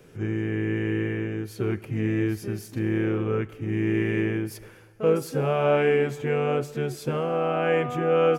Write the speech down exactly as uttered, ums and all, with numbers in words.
This, a kiss is still a kiss, a sigh is just a sigh, just